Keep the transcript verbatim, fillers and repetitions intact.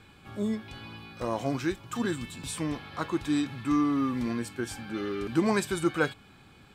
où euh, ranger tous les outils. Ils sont à côté de mon espèce de, de mon espèce de plaque.